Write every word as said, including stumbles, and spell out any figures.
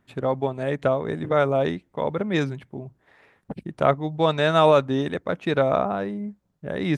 tirar o boné e tal, ele vai lá e cobra mesmo, tipo, e tá com o boné na aula dele é pra tirar e é isso.